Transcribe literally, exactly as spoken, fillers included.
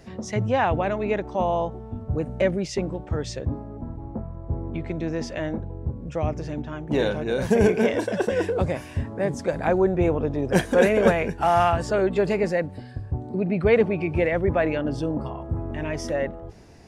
said, yeah, why don't we get a call with every single person? You can do this and draw at the same time. You yeah, yeah. You can. Okay, that's good. I wouldn't be able to do that. But anyway, uh, so Joteka said, it would be great if we could get everybody on a Zoom call. And I said,